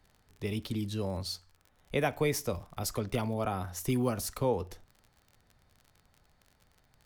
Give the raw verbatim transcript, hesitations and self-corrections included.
di Ricky Lee Jones. E da questo ascoltiamo ora Stewart's Coat.